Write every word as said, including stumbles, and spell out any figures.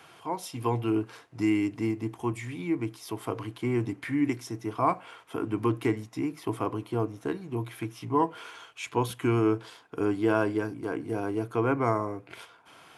France, ils vendent des des des produits, mais qui sont fabriqués, des pulls et cetera, enfin de bonne qualité, qui sont fabriqués en Italie. Donc effectivement, je pense que, heu, il y a il y a il y a il y a il y a quand même un